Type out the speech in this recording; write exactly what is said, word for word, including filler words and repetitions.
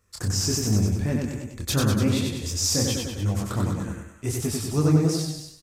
Consistently repenting, determination is essential in overcoming them. It's this willingness